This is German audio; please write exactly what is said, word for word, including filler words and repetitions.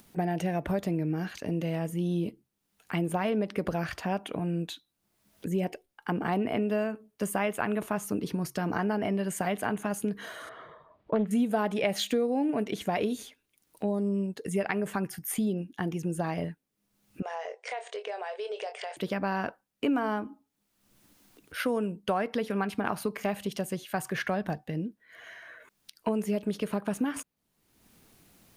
bei einer Therapeutin gemacht, in der sie ein Seil mitgebracht hat und sie hat am einen Ende des Seils angefasst und ich musste am anderen Ende des Seils anfassen. Und sie war die Essstörung und ich war ich. Und sie hat angefangen zu ziehen an diesem Seil. Mal kräftiger, mal weniger kräftig, aber immer schon deutlich und manchmal auch so kräftig, dass ich fast gestolpert bin. Und sie hat mich gefragt, was machst du?